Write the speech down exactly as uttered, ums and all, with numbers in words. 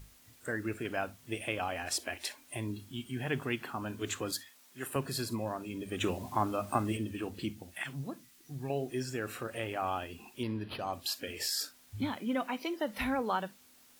very briefly about the A I aspect. And you, you had a great comment, which was your focus is more on the individual, on the on the individual people. And what role is there for A I in the job space? Yeah, you know, I think that there are a lot of